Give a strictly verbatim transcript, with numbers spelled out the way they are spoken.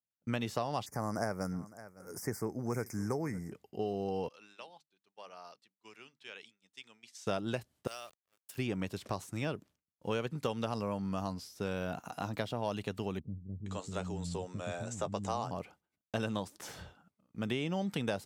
Men i samma match kan han även, han även se så oerhört loj och lat ut och bara typ gå runt och göra ingenting och missa lätta tre meters passningar. Och jag vet inte om det handlar om hans... Eh, han kanske har lika dålig koncentration som eh, Zapata har. Eller något. Men det är någonting där